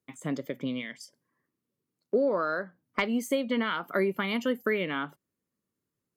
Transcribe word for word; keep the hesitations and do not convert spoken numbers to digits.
next ten to fifteen years? Or have you saved enough? Are you financially free enough